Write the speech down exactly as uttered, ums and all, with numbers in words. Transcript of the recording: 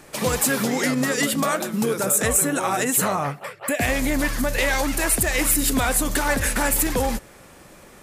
Heute ruinier ich mal nur das S L A S H. Der Engel mit mein R und das, der ist nicht mal so geil, heißt ihm um.